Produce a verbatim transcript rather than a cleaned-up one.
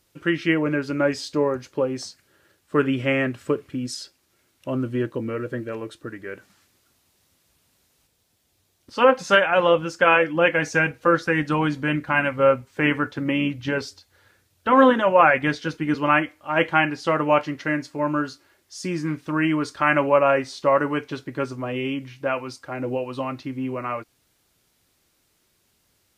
Appreciate when there's a nice storage place for the hand foot piece on the vehicle mode. I think that looks pretty good. So I have to say, I love this guy. Like I said, First Aid's always been kind of a favorite to me. Just don't really know why. I guess just because when I, I kind of started watching Transformers, Season three was kind of what I started with just because of my age. That was kind of what was on T V when I was...